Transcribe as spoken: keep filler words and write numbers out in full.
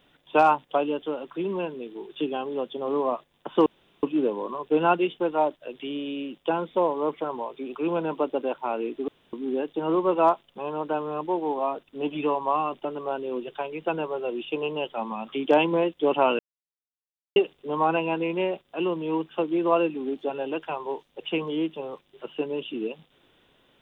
စာဖိုင်လက်ဆို agreement တွေကိုအခြေခံပြီးတော့ကျွန်တော်တို့ကအဆိုပြုတယ်ပေါ့နော်ဘင်္ဂလားဒေ့ရှ်ဘက်ကဒီ terms of reference ပေါ့ဒီ agreement နဲ့ပတ်သက်တဲ့ဟာတွေသူတို့ပြုတယ်ကျွန်တော်တို့ဘက်ကနိုင်ငံတော်တိုင်ပင်ခံပုဂ္ဂိုလ်ကနေပြည်တော်မှာတန်တမန်တွေကိုရခိုင်ကိစ္စနဲ့ပတ်သက်ပြီးရှင်းလင်းတဲ့အခါမှာဒီတိုင်းပဲပြောထားတယ်မြန်မာနိုင်ငံနေနဲ့အဲ့လိုမျိုးဆက်ပြေးသွားတဲ့လူတွေပြန်လည်လက်ခံဖို့အချိန်ကြီးကျွန်တော်အဆင်သင့်ရှိတယ်